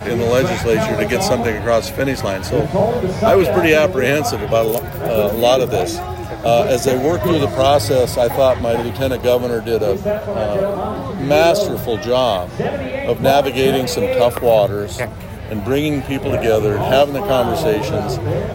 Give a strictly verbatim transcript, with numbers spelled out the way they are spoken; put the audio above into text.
in the legislature to get something across the finish line. So I was pretty apprehensive about a lot of this. Uh, as they worked through the process, I thought my lieutenant governor did a uh, masterful job of navigating some tough waters and bringing people together and having the conversations.